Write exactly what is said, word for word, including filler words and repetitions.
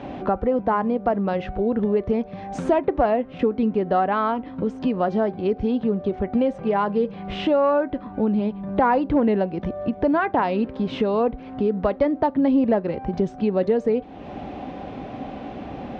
कपड़े उतारने पर मजबूर हुए थे। सेट पर शूटिंग के दौरान उसकी वजह ये थी कि उनकी फिटनेस के आगे शर्ट उन्हें टाइट होने लगे थे, इतना टाइट कि शर्ट के बटन तक नहीं लग रहे थे, जिसकी वजह से